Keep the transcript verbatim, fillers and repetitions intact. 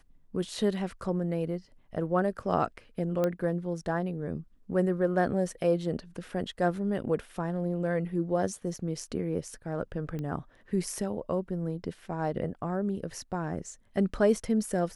which should have culminated at one o'clock in Lord Grenville's dining room, when the relentless agent of the French government would finally learn who was this mysterious Scarlet Pimpernel, who so openly defied an army of spies and placed himself